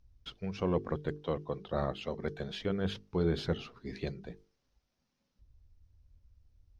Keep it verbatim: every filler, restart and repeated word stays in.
Un solo protector contra sobretensiones puede ser suficiente.